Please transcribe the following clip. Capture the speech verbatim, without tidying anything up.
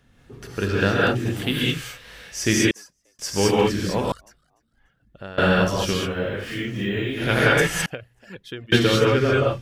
Der Präsident von Kiew seit zweitausendacht. Äh, also schon eine fünfjährige. Schön bist du da.